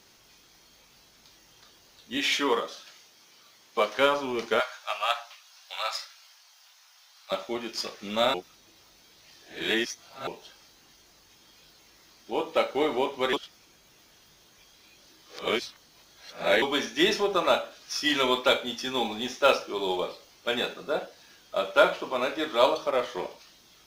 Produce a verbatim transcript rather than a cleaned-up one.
Еще раз показываю, как она у нас находится на лесте. Вот. Вот такой вот вариант. А чтобы здесь вот она сильно вот так не тянула, не стаскивала у вас. Понятно, да? А так, чтобы она держала хорошо.